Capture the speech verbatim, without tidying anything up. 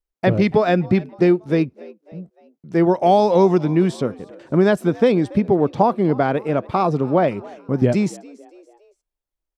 And right. people, and people, they, they, they were all over the news circuit. I mean, that's the thing is people were talking about it in a positive way. Where the yeah. D C